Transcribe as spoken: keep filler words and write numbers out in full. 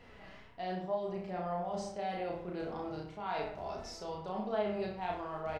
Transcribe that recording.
And hold the camera more steady or put it on the tripod. So don't blame your camera right